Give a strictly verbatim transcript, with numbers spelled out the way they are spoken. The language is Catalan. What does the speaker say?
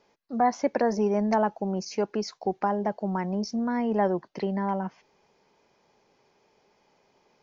Va ser president de la Comissió Episcopal d'Ecumenisme i la Doctrina de la Fe.